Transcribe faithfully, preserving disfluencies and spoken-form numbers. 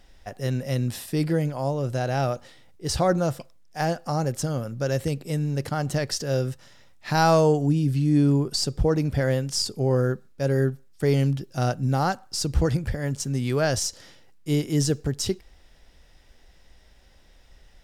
And, and figuring all of that out is hard enough at, on its own. But I think in the context of how we view supporting parents, or better framed, uh, not supporting parents in the U S, is a particular